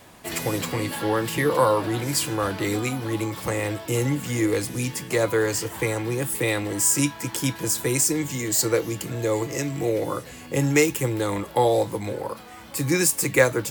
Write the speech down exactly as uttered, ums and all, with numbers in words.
twenty twenty-four, and here are our readings from our daily reading plan in view as we together as a family of families seek to keep His face in view so that we can know Him more and make Him known all the more. To do this together